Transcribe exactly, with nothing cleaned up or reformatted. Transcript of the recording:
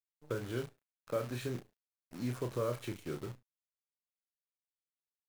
Bence kardeşim iyi fotoğraf çekiyordu.